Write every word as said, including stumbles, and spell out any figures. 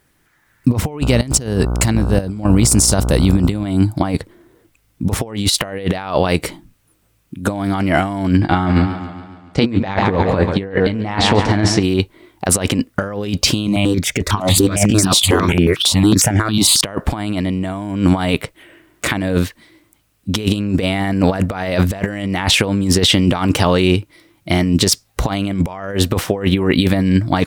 before we get into kind of the more recent stuff that you've been doing, like before you started out like going on your own, um, take me back real quick. You're in Nashville, Tennessee as like an early teenage guitarist and somehow you start playing in a known like kind of gigging band led by a veteran Nashville musician, Don Kelly, and just playing in bars before you were even like